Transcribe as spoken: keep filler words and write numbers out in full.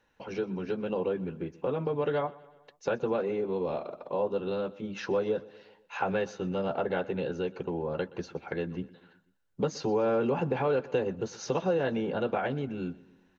جيم جيم هنا قريب من البيت، فلما برجع ساعتها بقى ايه ببقى اقدر ان انا في شويه حماس ان انا ارجع تاني اذاكر واركز في الحاجات دي. بس والواحد بيحاول يجتهد، بس الصراحه يعني انا بعاني